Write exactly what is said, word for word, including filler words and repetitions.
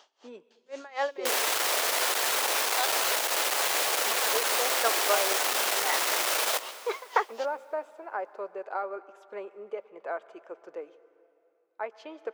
E in my elementary in the last lesson, I thought that I will explain indefinite article today. I changed the